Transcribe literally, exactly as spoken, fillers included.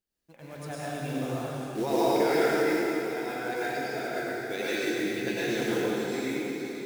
And what's happening in your life? Well,